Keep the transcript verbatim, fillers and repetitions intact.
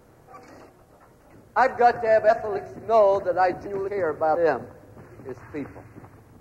I've got to have athletes know that I genuinely care about them, his people.